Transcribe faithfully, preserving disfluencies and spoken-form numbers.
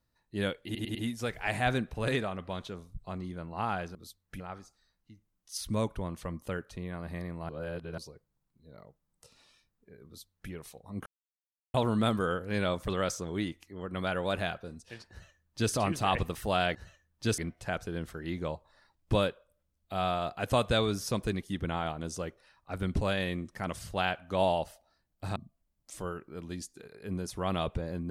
You know, he, he's like, I haven't played on a bunch of uneven lies. It was obvious. He smoked one from thirteen on the hanging lie. And I was like, you know, it was beautiful. I'll remember, you know, for the rest of the week, no matter what happens, just on top of the flag, just tapped it in for eagle. But uh, I thought that was something to keep an eye on. Is like, I've been playing kind of flat golf uh, for at least in this run up, and